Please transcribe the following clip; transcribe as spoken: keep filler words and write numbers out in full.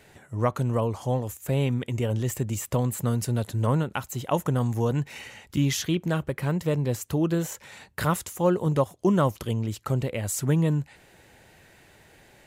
Rock'n'Roll Hall of Fame, in deren Liste die Stones neunzehnhundertneunundachtzig aufgenommen wurden, die schrieb nach Bekanntwerden des Todes: Kraftvoll und doch unaufdringlich konnte er swingen,